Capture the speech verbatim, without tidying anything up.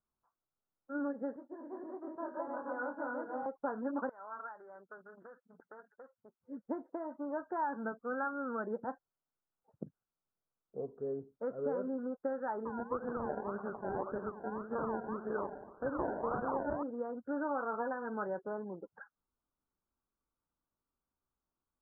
No, yo sí creo que ¿cuál memoria borraría? Entonces yo sí creo que sí. Me quedé- sigo quedando con la memoria. Ok, Es a que hay ver. límites, hay límites en las redes sociales, pero es que no tiene sentido. Pues mira, yo preferiría incluso borrarle la memoria a todo el mundo.